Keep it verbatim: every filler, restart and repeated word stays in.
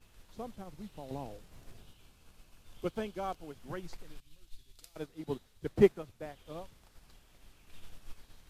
sometimes we fall off. But thank God for his grace and his mercy that God is able to pick us back up.